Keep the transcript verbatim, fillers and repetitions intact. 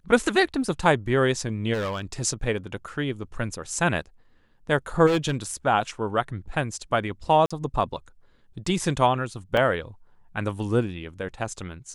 But if the victims of Tiberius and Nero anticipated the decree of the prince or senate, their courage and dispatch were recompensed by the applause of the public, the decent honors of burial, and the validity of their testaments.